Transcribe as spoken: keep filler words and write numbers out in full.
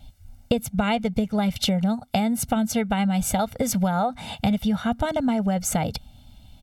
It's by the Big Life Journal and sponsored by myself as well. And if you hop onto my website,